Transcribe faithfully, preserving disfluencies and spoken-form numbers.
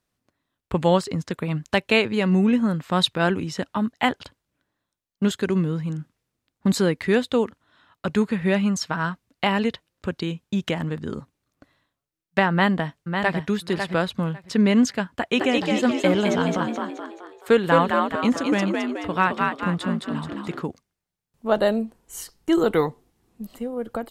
På vores Instagram, der gav vi jer muligheden for at spørge Louise om alt. Nu skal du møde hende. Hun sidder i kørestol, og du kan høre hende svare ærligt på det, I gerne vil vide. Hver mandag, mandag der kan du stille mandag, spørgsmål kan... til mennesker, der ikke der er ikke ligesom alle os andre. Følg Loud på Instagram på radio punktum loud punktum d k. Hvordan skider du? Det er jo et godt